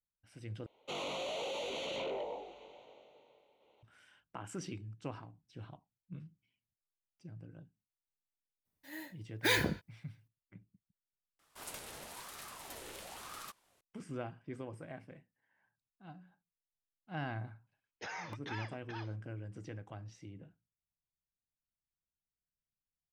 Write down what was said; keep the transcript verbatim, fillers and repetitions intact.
事情做，把事情做好就好。嗯，这样的人，你觉得？不是啊，其实我是 F 诶，啊啊，我是比较在乎人跟人之间的关系的。